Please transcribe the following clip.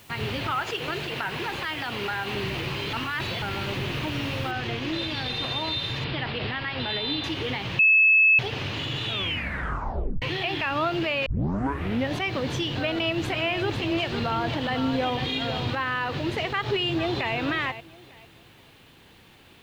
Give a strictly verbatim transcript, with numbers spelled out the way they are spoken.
Hành thì khó chị luôn, chị bảo là sai lầm mà mama sẽ không đến chỗ xe đạp điện Lan Anh mà lấy như chị đây này. Em cảm ơn về nhận xét của chị, bên em sẽ rút kinh nghiệm thật là nhiều và cũng sẽ phát huy những cái mà